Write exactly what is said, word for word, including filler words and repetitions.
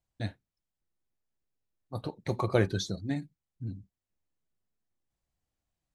ね。まあ、と、とっかかりとしてはね。うん。